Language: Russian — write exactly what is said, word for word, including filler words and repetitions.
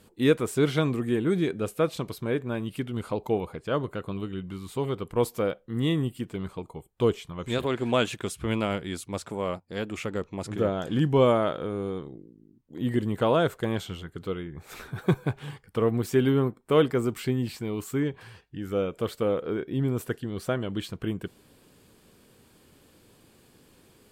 И это совершенно другие люди. Достаточно посмотреть на Никиту Михалкова хотя бы, как он выглядит без усов. Это просто не Никита Михалков. Точно вообще. Я только мальчика вспоминаю из Москва. Я иду шагать по Москве. Да, либо э, Игорь Николаев, конечно же, который, которого мы все любим только за пшеничные усы и за то, что именно с такими усами обычно принято